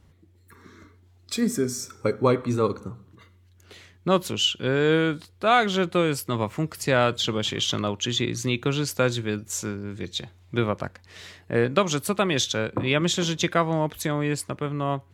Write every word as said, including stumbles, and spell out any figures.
Jesus. Wipe i za okno. No cóż, yy, także to jest nowa funkcja, trzeba się jeszcze nauczyć z niej korzystać, więc yy, wiecie, bywa tak. Yy, dobrze, co tam jeszcze? Ja myślę, że ciekawą opcją jest na pewno